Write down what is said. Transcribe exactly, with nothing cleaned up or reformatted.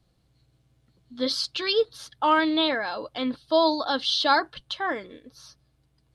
The streets are narrow and full of sharp turns.